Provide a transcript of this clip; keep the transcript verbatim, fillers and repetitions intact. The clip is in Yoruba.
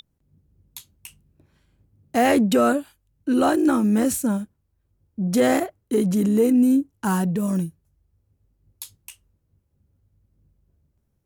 ẹ̀jọ lọ́nà mẹ́sàn-án jẹ́ èjì-lé-ní-àádọ́rin.